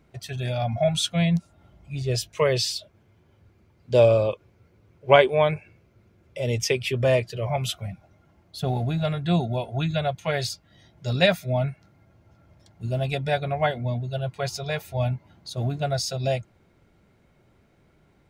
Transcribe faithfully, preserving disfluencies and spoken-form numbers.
to the um, home screen, you just press the right one, and it takes you back to the home screen. So what we're gonna do, what we're gonna press the left one. We're gonna get back on the right one. We're gonna press the left one. So we're gonna select